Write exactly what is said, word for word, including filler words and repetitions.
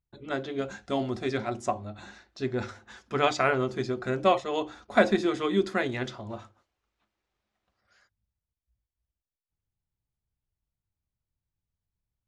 那这个等我们退休还早呢，这个不知道啥时候能退休，可能到时候快退休的时候又突然延长了。